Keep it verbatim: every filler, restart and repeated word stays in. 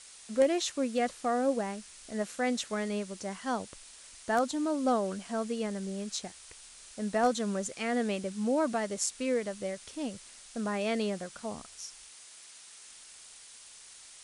The British were yet far away, and the French were unable to help. Belgium alone held the enemy in check, and Belgium was animated more by the spirit of their king than by any other cause.